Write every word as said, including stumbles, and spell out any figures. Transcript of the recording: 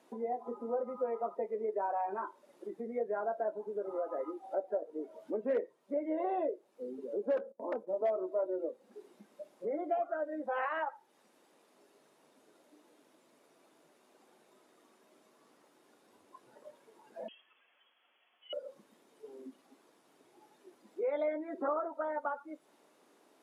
ये सुअर भी तो एक हफ्ते के लिए जा रहा है ना, इसीलिए ज्यादा पैसों की जरूरत है। अच्छा जी मुंशी जी जी उसे पाँच हजार रुपया दे दो। ठीक है चौधरी साहब। ये लेनी सौ रुपया, बाकी